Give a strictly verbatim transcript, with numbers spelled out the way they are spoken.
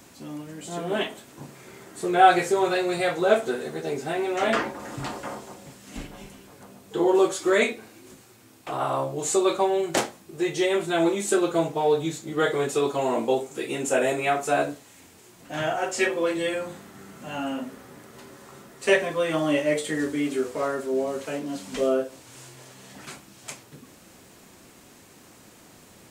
So there's two. All right. So now I guess the only thing we have left, uh, everything's hanging right. Door looks great. Uh, we'll silicone the jambs. Now when you silicone, Paul, you, you recommend silicone on both the inside and the outside? Uh, I typically do. Uh, technically only exterior beads are required for water tightness, but